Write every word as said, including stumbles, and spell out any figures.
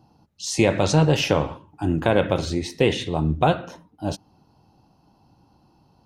Si a pesar d'això encara persisteix l'empat, es